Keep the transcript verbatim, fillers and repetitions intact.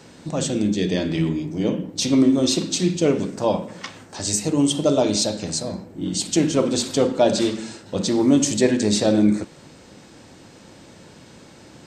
하셨는지에 대한 내용이고요. 지금 이건 십칠 절부터 다시 새로운 소달라기 시작해서 이 십칠 절부터 십 절까지 어찌 보면 주제를 제시하는 그